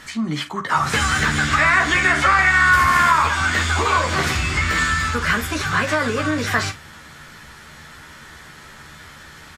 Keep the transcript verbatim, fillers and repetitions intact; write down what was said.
ziemlich gut aus. Du kannst nicht weiterleben, ich verstehe.